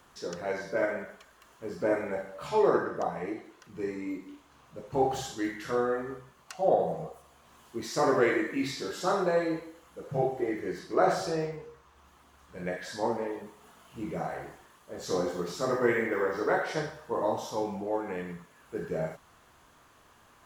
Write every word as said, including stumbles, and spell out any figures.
has been has been colored by the the Pope's return home. We celebrated Easter Sunday. The Pope gave his blessing. The next morning, he died. And so as we're celebrating the resurrection, we're also mourning the death